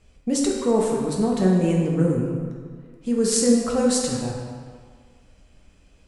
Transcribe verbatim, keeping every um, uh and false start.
Mister Crawford was not only in the room, he was soon close to her.